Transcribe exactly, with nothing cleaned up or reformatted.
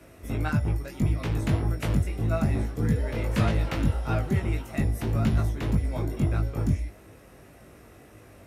The amount of people that you meet on this conference in particular is really, really exciting, uh, really intense, but that's really what you want. You need that push.